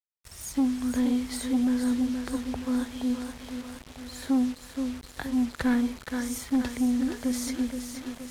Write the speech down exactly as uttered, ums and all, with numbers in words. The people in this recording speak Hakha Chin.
Singlei suimilam pakua hi sung an kai sinhling a si.